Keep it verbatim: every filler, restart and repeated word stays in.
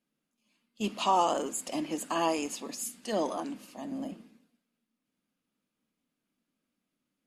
He paused, and his eyes were still unfriendly.